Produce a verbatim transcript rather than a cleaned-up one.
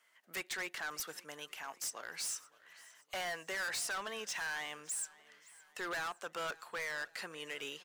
victory comes with many counselors. And there are so many times throughout the book where community